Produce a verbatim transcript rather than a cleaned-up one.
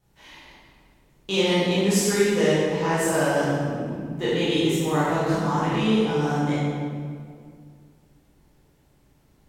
In an industry that has a, that maybe is more of a commodity, um, and